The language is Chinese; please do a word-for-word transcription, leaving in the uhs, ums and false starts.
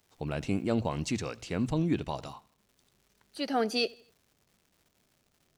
我们来听央广记者田方玉的报道。据统计，